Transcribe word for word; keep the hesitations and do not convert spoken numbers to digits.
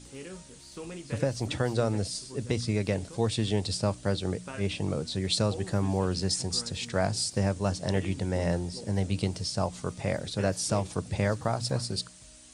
So fasting turns on this, it basically, again, forces you into self-preservation mode. So your cells become more resistant to stress, they have less energy demands, and they begin to self-repair. So that self-repair process is